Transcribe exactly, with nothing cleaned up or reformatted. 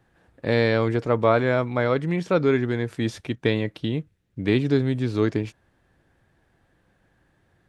É, onde eu trabalho é a maior administradora de benefícios que tem aqui. Desde dois mil e dezoito a gente